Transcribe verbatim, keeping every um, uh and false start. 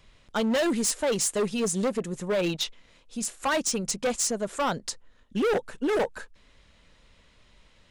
I know his face, though he is livid with rage. He's fighting to get to the front. Look, look!